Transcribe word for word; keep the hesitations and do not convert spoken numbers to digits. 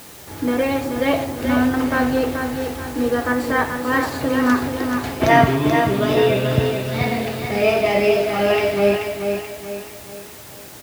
Dere, dere, enam pagi, pagi, Mega Karsa, kelas lima. Ya, ya, baik, baik. Saya dari